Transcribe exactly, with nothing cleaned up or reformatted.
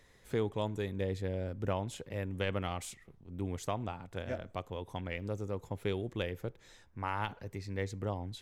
veel klanten in deze branche. En webinars doen we standaard. Uh, ja. Pakken we ook gewoon mee, omdat het ook gewoon veel oplevert. Maar het is in deze branche